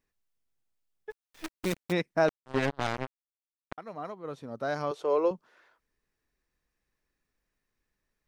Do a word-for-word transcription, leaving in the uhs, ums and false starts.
Mano, mano, pero si no te ha dejado solo,